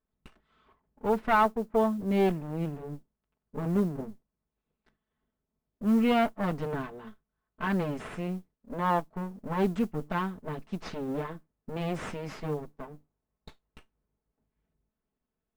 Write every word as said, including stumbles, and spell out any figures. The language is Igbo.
ofe akwụkwọ na-elu ilu, onugbu, nri ọdịnala a na-esi n'ọkụ wee jupụta na kichin ya na-esi isi ụtọ.